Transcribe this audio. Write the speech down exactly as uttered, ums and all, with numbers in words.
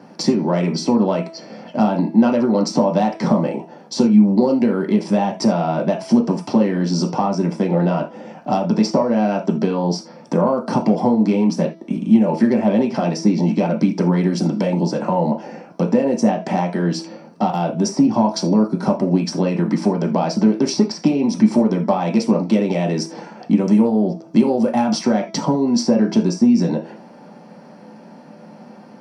too, right? It was sort of like uh, not everyone saw that coming. So you wonder if that uh, that flip of players is a positive thing or not. Uh, but they started out at the Bills. There are a couple home games that, you know, if you're going to have any kind of season, you got to beat the Raiders and the Bengals at home. But then it's at Packers. Uh, the Seahawks lurk a couple weeks later before their bye. So they're, they're six games before their bye. I guess what I'm getting at is, you know, the old the old abstract tone setter to the season.